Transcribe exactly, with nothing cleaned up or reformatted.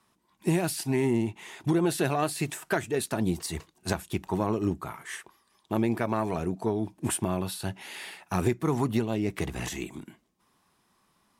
Jasný, budeme se hlásit v každé stanici, zavtipkoval Lukáš. Maminka mávla rukou, usmála se a vyprovodila je ke dveřím.